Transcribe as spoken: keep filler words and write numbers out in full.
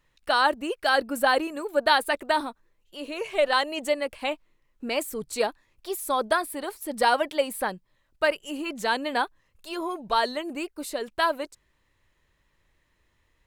ਕਾਰ ਦੀ ਕਾਰਗੁਜ਼ਾਰੀ ਨੂੰ ਵਧਾ ਸਕਦਾ ਹਾਂ ਇਹ ਹੈਰਾਨੀਜਨਕ ਹੈ! ਮੈਂ ਸੋਚਿਆ ਕੀ ਸੋਧਾਂ ਸਿਰਫ਼ ਸਜਾਵਟ ਲਈ ਸਨ, ਪਰ ਇਹ ਜਾਣਨਾ ਕੀ ਉਹ ਬਾਲਣ ਦੀ ਕੁਸ਼ਲਤਾ ਵਿੱਚ